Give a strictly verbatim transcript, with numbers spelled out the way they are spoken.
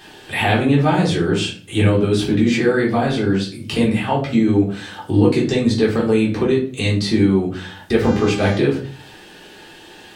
Having advisors, you know, those fiduciary advisors can help you look at things differently, put it into different perspective.